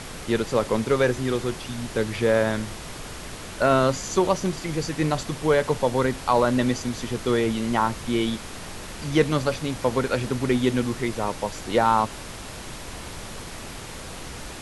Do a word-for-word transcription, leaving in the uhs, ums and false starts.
je docela kontroverzní rozhodčí, takže uh, souhlasím s tím, že City nastupuje jako favorit, ale nemyslím si, že to je nějaký jednoznačný favorit a že to bude jednoduchý zápas. Já